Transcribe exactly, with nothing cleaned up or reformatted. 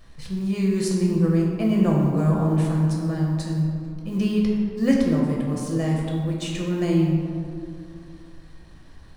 Little news lingering any longer on Phantom Mountain. Indeed, little of it was left on which to remain.